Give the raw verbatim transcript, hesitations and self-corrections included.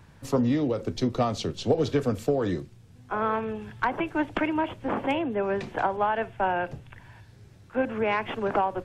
From you at the two concerts, what was different for you? Um, I think it was pretty much the same. There was a lot of uh, good reaction with all the